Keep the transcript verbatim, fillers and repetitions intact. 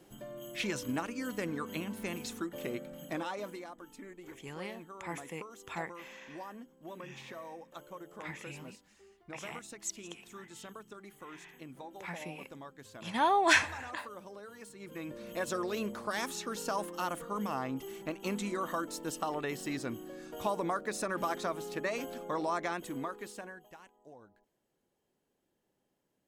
She is nuttier than your Aunt Fanny's fruitcake, and I have the opportunity of playing her Parfait, in my first par- ever one-woman show, A Kodachrome Christmas. November sixteenth through December thirty-first in Vogel Parfait. Hall at the Marcus Center. You know? Come on out for a hilarious evening as Arlene crafts herself out of her mind and into your hearts this holiday season. Call the Marcus Center box office today or log on to marcus center dot org.